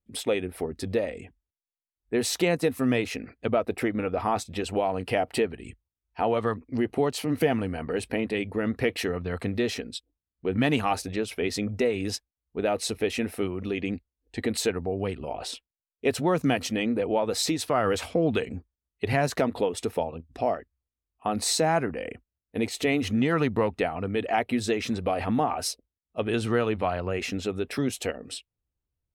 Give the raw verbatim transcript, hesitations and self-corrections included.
slated for today. There's scant information about the treatment of the hostages while in captivity. However, reports from family members paint a grim picture of their conditions, with many hostages facing days without sufficient food, leading to considerable weight loss. It's worth mentioning that while the ceasefire is holding, it has come close to falling apart. On Saturday, an exchange nearly broke down amid accusations by Hamas of Israeli violations of the truce terms.